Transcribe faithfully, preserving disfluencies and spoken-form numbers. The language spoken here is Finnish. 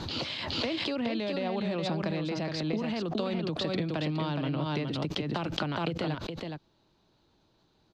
Penkkiurheilijoiden ja urheilusankarien lisäksi urheilutoimitukset ympäri maailman ovat tietysti tarkkana etelä